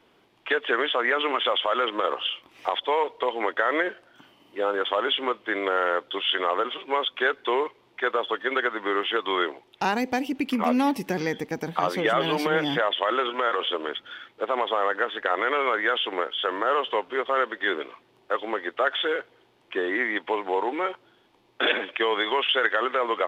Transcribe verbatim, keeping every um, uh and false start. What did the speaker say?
Και έτσι εμείς αδειάζουμε σε ασφαλές μέρος. Αυτό το έχουμε κάνει για να διασφαλίσουμε την, ε, τους συναδέλφους μας και, το, και τα αυτοκίνητα και την περιουσία του Δήμου. Άρα υπάρχει επικινδυνότητα, Α, λέτε, καταρχάς. Αδειάζουμε σε ασφαλές μέρος εμείς. Δεν θα μας αναγκάσει κανένας να αδειάσουμε σε μέρος το οποίο θα είναι επικίνδυνο. Έχουμε κοιτάξει και οι ίδιοι πώς μπορούμε και ο οδηγός ξέρει καλύτερα από τον